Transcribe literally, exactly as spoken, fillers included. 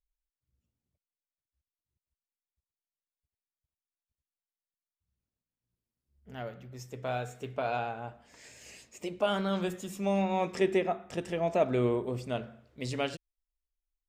Ah ouais, du coup, c'était pas, c'était pas, c'était pas un investissement très, très, très, très rentable au, au final. Mais j'imagine.